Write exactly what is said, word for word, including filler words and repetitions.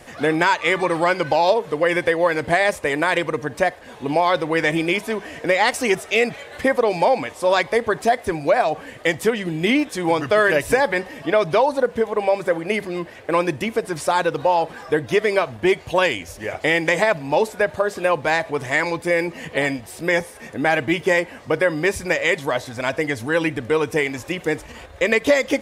They're not able to run the ball the way that they were in the past. They're not able to protect Lamar the way that he needs to. And they actually, it's in pivotal moments. So, like, they protect him well until you need to on third and seven. You know, those are the pivotal moments that we need from them. And on the defensive side of the ball, they're giving up big plays. Yeah. And they have most of their personnel back with Hamilton and Smith and Matabike, but they're missing the edge rushers. And I think it's really debilitating this defense. And they can't kick